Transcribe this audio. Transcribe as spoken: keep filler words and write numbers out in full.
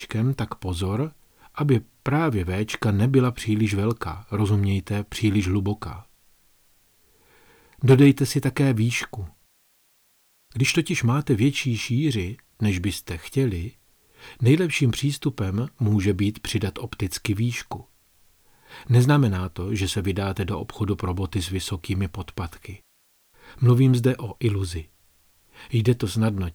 Véčkem, tak pozor, aby právě véčka nebyla příliš velká, rozumějte, příliš hluboká. Dodejte si také výšku. Když totiž máte větší šíři, než byste chtěli, nejlepším přístupem může být přidat opticky výšku. Neznamená to, že se vydáte do obchodu pro boty s vysokými podpatky. Mluvím zde o iluzi. Jde to snadno